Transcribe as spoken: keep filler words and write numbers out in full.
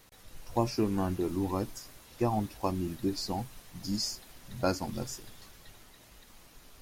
trois chemin de Lourette, quarante-trois mille deux cent dix Bas-en-Basset